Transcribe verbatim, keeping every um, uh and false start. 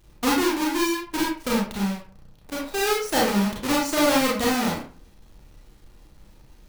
The whole segment will say I had done it.